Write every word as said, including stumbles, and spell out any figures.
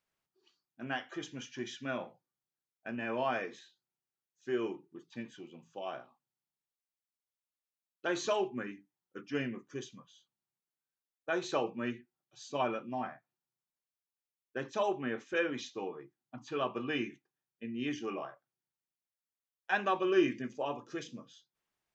and that Christmas tree smell, and their eyes filled with tinsels and fire. They sold me a dream of Christmas. They sold me a silent night. They told me a fairy story until I believed in the Israelite. And I believed in Father Christmas.